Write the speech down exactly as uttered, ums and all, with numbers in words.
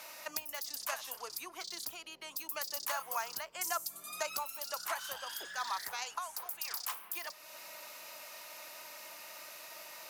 I mean that you special. If you hit this kitty, then you met the devil. I ain't letting up. They gon' feel the pressure to fuck on my face. Oh, go here. Get up.